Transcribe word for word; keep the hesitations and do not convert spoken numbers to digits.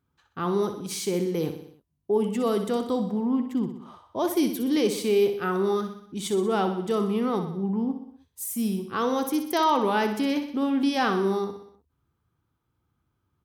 àwọn ìṣẹ̀lẹ̀ ojú ọjọ́ tó burú jù. Ó sì tún lè ṣe àwọn ìṣòro àwùjọ mìíràn burú sí i. Àwọn títẹ̀ ọrọ̀ ajé lórí àwọn